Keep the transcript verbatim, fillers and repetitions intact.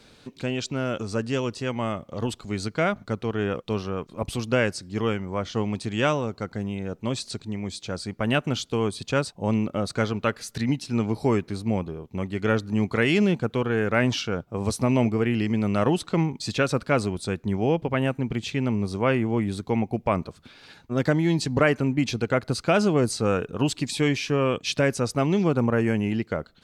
Конечно, задела тема русского языка, который тоже обсуждается героями вашего материала, как они относятся к нему сейчас. И понятно, что сейчас он, скажем так, стремительно выходит из моды. Многие граждане Украины, которые раньше в основном говорили именно на русском, сейчас отказываются от него по понятным причинам, называя его языком оккупантов. На комьюнити Брайтон-Бич это как-то сказывается? Русский все еще считается основным в этом районе или как?